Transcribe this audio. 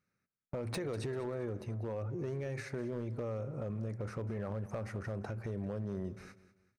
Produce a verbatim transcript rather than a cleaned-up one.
呃，这个其实我也有听过，应该是用一个呃那个手柄，然后你放手上，它可以模拟